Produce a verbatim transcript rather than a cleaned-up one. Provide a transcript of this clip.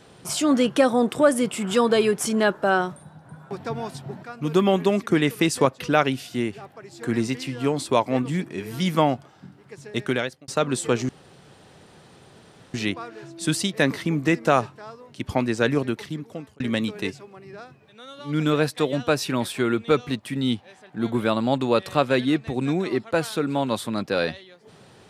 Des quarante-trois étudiants d'Ayotzinapa. Nous demandons que les faits soient clarifiés, que les étudiants soient rendus vivants et que les responsables soient jugés. Ceci est un crime d'État qui prend des allures de crime contre l'humanité. Nous ne resterons pas silencieux, le peuple est uni. Le gouvernement doit travailler pour nous et pas seulement dans son intérêt.